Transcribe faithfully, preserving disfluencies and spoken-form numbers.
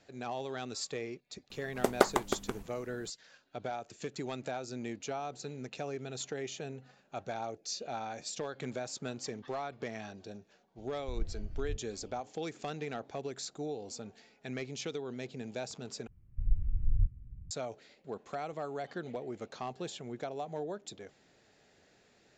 and all around the state, to carrying our message to the voters about the fifty-one thousand new jobs in the Kelly administration, about uh, historic investments in broadband and roads and bridges, about fully funding our public schools and, and making sure that we're making investments in. So we're proud of our record and what we've accomplished, and we've got a lot more work to do.